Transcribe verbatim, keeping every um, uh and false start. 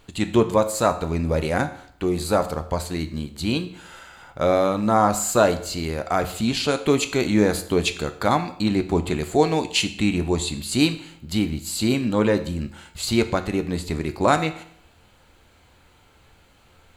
до двадцатого января, то есть завтра последний день, на сайте афиша точка ю эс точка ком или по телефону четыре восемь семь девять семь ноль один. Все потребности в рекламе